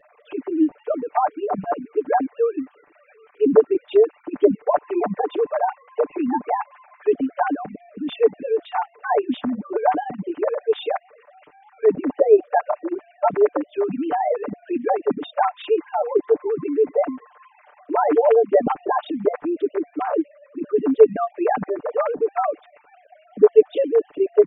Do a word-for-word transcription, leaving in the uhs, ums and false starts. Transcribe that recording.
Please join the party of my Instagram story. In the picture, we can spot Priyanka Chopra, Katrina Kaif, Kriti Sanon, Vishwendra Racha, Ayushmann Khurrana and Divya Kashyap. Producer Ekta Kapoor, publicist Jodhi Iyer and screenwriter Mushtaq Sheikh are also posing with them. While all of them are flashes their beautiful smiles, we couldn't ignore Priyanka's adorable pouch. The picture was clicked